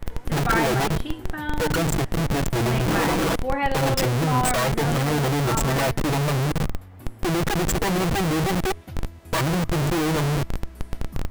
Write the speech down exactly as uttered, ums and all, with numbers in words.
define my cheekbone, make my forehead a little bit smaller, my nose a little bit smaller.